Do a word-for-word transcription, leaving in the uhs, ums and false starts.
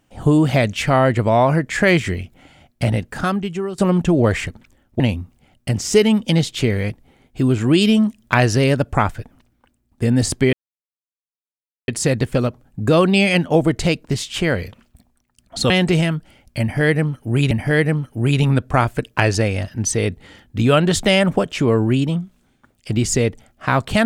who had charge of all her treasury, and had come to Jerusalem to worship. And sitting in his chariot, he was reading Isaiah the prophet. Then the Spirit said to Philip, "Go near and overtake this chariot." So he ran to him and heard him read and heard him reading the prophet Isaiah, and said, "Do you understand what you are reading?" And he said, "How can